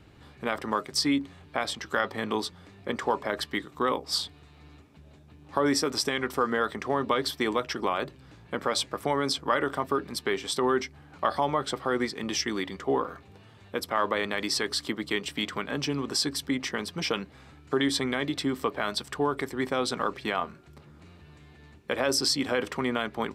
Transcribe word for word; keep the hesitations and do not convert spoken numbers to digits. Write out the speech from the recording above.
an aftermarket seat, passenger grab handles, and Tourpack speaker grills. Harley set the standard for American touring bikes with the Electra-Glide. Impressive performance, rider comfort, and spacious storage are hallmarks of Harley's industry-leading tourer. It's powered by a ninety-six cubic inch V-twin engine with a six-speed transmission, producing ninety-two foot-pounds of torque at three thousand R P M. It has a seat height of twenty-nine point